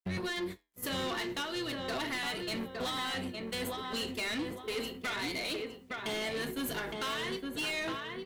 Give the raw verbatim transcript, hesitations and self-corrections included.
everyone. So I thought we would go ahead and vlog this weekend. It's Friday, and this is our five-year